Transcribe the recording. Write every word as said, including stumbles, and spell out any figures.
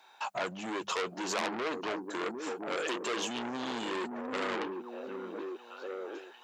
a dû être désarmé. Donc, euh, États-Unis, euh,